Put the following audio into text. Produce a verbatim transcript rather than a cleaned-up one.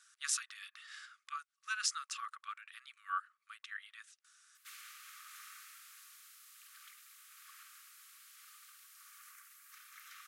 Yes, I did. But let us not talk about it anymore, my dear Edith.